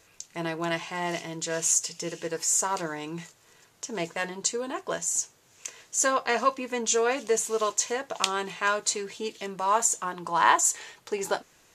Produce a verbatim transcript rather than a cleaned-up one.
And I went ahead and just did a bit of soldering to make that into a necklace. So I hope you've enjoyed this little tip on how to heat emboss on glass. Please let